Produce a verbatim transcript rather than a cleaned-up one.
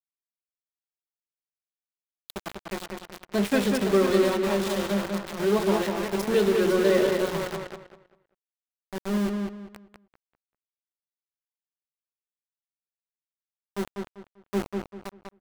但确实挺不容易的，开始觉得好呀，听着都觉得累了。嗯，